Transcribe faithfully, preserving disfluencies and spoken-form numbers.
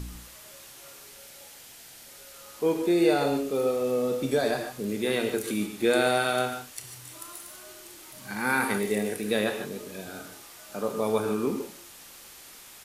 Oke, yang ketiga ya, ini dia yang ketiga. Nah, ini dia yang ketiga ya, taruh bawah dulu.